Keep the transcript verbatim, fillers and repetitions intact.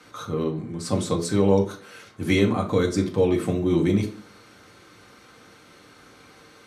Som sociológ, viem, ako exit poly fungujú v iných